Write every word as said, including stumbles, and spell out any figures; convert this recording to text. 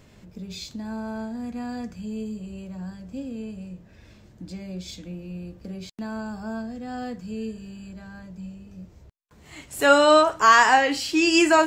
Krishna Radhe Radhe, Jai Shri Krishna Radhe Radhe. So uh, she is also